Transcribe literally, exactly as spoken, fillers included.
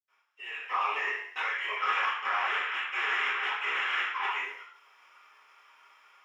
Il parlait avec une colère pâle, de rire auquel il fit courir.